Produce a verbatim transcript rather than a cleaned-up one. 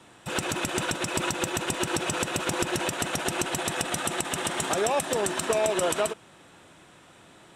I also installed another